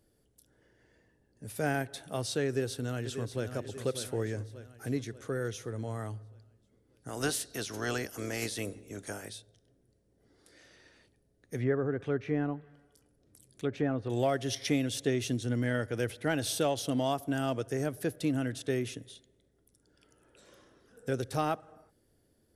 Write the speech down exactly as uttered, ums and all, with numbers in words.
In fact, I'll say this, and then I just want to play a couple clips for you. I need your prayers for tomorrow. Now, this is really amazing, you guys. Have you ever heard of Clear Channel? Clear Channel is the largest chain of stations in America. They're trying to sell some off now, but they have fifteen hundred stations. They're the top